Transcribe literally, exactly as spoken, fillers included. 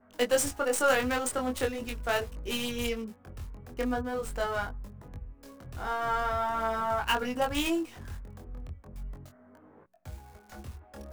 Entonces por eso a mí me gusta mucho Linkin Park. Y ¿qué más me gustaba? Uh, Avril Lavigne.